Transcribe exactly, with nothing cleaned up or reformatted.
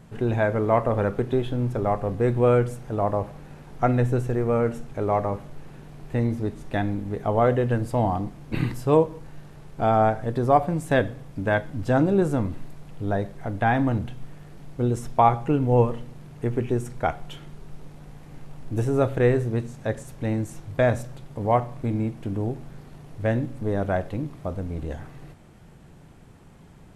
It will have a lot of repetitions, a lot of big words, a lot of unnecessary words, a lot of things which can be avoided and so on. So, uh, it is often said that journalism, like a diamond, will sparkle more if it is cut. This is a phrase which explains best what we need to do when we are writing for the media.